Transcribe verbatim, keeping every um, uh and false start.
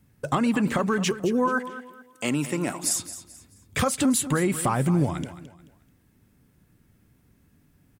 uneven coverage, or anything else. Custom Spray five in one.